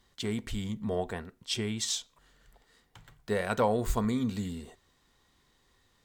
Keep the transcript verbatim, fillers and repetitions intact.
J P Morgan Chase. Der er dog formentlig